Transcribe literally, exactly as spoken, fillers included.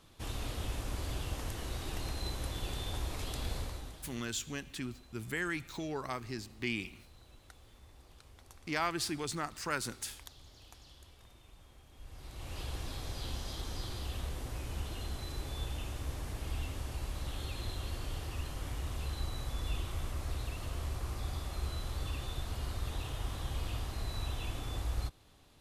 Went to the very core of his being. He obviously was not present.